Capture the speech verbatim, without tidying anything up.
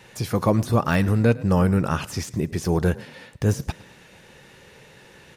Herzlich willkommen zur hundertneunundachtzigsten Episode des